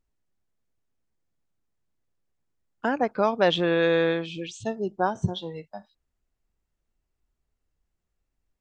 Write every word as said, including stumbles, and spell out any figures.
Ah d'accord, bah je je le savais pas, ça j'avais pas.